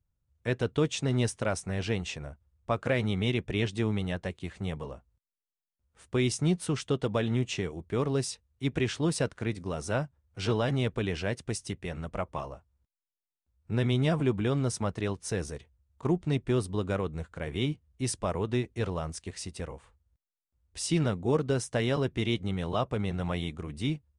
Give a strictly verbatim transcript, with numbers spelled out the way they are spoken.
Это точно не страстная женщина, по крайней мере, прежде у меня таких не было. В поясницу что-то больнючее уперлось, и пришлось открыть глаза, желание полежать постепенно пропало. На меня влюбленно смотрел Цезарь, крупный пес благородных кровей из породы ирландских сеттеров. Псина гордо стояла передними лапами на моей груди,